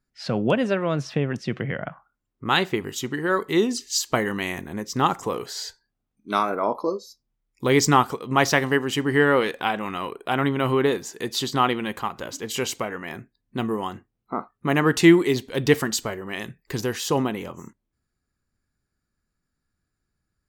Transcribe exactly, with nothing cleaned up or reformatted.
So what is everyone's favorite superhero? My favorite superhero is Spider-Man, and it's not close. Not at all close? Like, it's not... Cl- my second favorite superhero, I don't know. I don't even know who it is. It's just not even a contest. It's just Spider-Man, number one. Huh. My number two is a different Spider-Man, because there's so many of them.